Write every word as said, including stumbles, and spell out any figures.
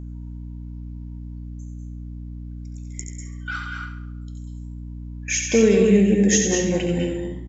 Что ее любишь, наверное.